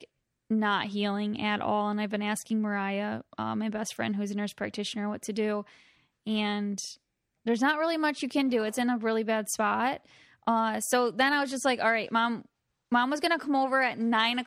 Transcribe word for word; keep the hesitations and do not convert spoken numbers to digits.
not healing at all. And I've been asking Mariah, uh, my best friend who's a nurse practitioner, what to do. And there's not really much you can do. It's in a really bad spot. Uh, so then I was just like, all right, mom, mom was going to come over at nine,